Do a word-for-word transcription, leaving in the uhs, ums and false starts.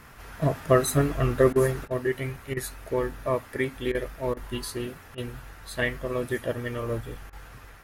A person undergoing auditing is called a pre-clear or P C in Scientology terminology.